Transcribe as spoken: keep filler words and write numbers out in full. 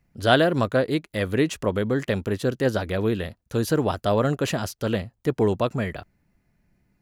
जाल्यार म्हाका एक ऍव्हरेज प्रॉबॅबल टॅम्परेचर त्या जाग्यावयलें, थंयसर वातावरण कशें आसतलें, तें पळोवपाक मेळटा.